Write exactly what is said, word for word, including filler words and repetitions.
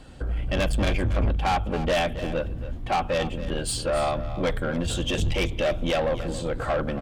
and that's measured from the top of the deck to the top edge of this uh, wicker, and this is just taped up yellow because this is a carbon